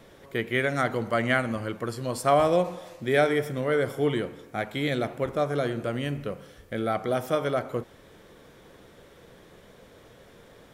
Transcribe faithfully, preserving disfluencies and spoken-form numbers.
que quieran acompañarnos el próximo sábado, día diecinueve de julio, aquí en las puertas del Ayuntamiento, en la Plaza de las Costillas.